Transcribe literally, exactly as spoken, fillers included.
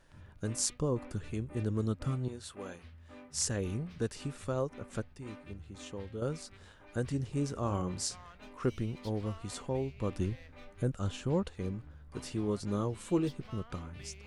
and spoke to him in a monotonous way, saying that he felt a fatigue in his shoulders and in his arms, creeping over his whole body, and assured him that he was now fully hypnotized.